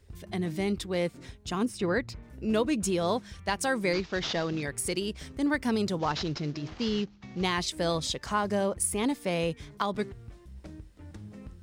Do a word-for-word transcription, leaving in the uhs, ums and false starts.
an event with Jon Stewart. No big deal. That's our very first show in New York City. Then we're coming to Washington, D C, Nashville, Chicago, Santa Fe, Albuquerque.